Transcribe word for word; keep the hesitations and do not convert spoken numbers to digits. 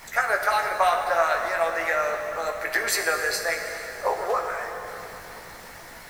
Kind of talking about, uh, you know, the uh, uh, producing of this thing. Uh, what,